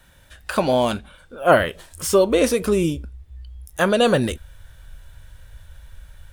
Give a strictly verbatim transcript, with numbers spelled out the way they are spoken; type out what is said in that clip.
Come on. Alright, so basically, Eminem and Nick.